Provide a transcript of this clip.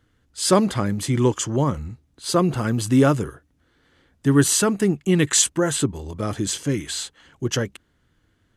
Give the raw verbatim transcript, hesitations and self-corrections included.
Sometimes he looks one, sometimes the other. There is something inexpressible about his face, which I